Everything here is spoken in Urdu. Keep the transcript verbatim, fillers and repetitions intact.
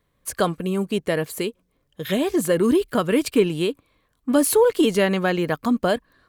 کمپنیوں کی طرف سے غیر ضروری کوریج کے لیے وصول کی جانے والی رقم پر